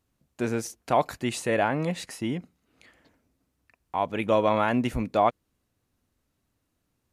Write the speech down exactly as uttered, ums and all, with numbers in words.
dass es taktisch sehr eng war. Aber ich glaube, am Ende des Tages